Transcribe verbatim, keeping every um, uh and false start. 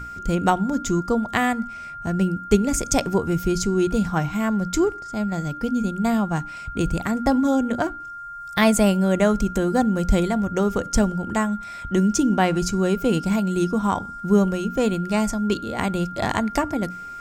thấy bóng một chú công an và mình tính là sẽ chạy vội về phía chú ý để hỏi han một chút xem là giải quyết như thế nào và để thấy an tâm hơn nữa. Ai dè ngờ đâu thì tới gần mới thấy là một đôi vợ chồng cũng đang đứng trình bày với chú ấy về cái hành lý của họ vừa mới về đến ga xong bị ai đấy ăn cắp hay là